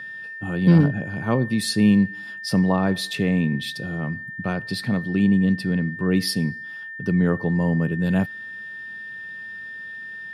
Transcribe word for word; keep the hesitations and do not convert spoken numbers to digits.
Uh, you know, mm. how have you seen some lives changed um, by just kind of leaning into and embracing the miracle moment? And then after